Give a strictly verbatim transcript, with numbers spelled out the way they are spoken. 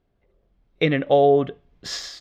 in an old